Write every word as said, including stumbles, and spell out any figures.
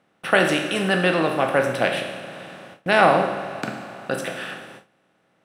Prezi in the middle of my presentation. Now, let's go.